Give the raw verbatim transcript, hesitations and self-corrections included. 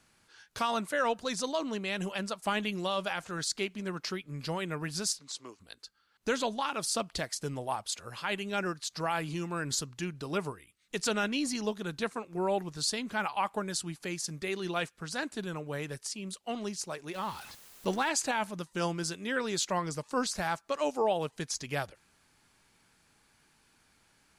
Colin Farrell plays a lonely man who ends up finding love after escaping the retreat and joining a resistance movement. There's a lot of subtext in The Lobster, hiding under its dry humor and subdued delivery. It's an uneasy look at a different world with the same kind of awkwardness we face in daily life presented in a way that seems only slightly odd. The last half of the film isn't nearly as strong as the first half, but overall it fits together.